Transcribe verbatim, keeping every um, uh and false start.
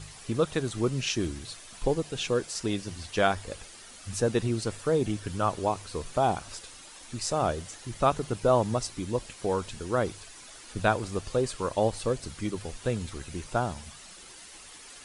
He looked at his wooden shoes, pulled at the short sleeves of his jacket, and said that he was afraid he could not walk so fast. Besides, he thought that the bell must be looked for to the right, for that was the place where all sorts of beautiful things were to be found.